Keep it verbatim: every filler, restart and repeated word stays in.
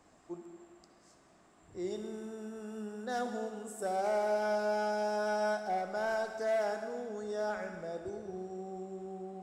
إنهم ساء ما كانوا يعملون